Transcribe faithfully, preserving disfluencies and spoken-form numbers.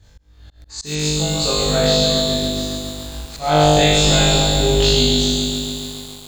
six cones of rice like this, five thick slices of blue cheese,